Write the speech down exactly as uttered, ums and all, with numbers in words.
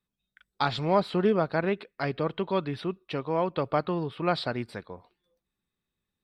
Asmoa zuri bakarrik aitortuko dizut txoko hau topatu duzula saritzeko.